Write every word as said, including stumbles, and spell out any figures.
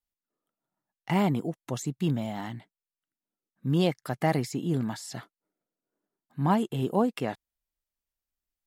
Ääni upposi pimeään. Miekka tärisi ilmassa. Mai ei oikea.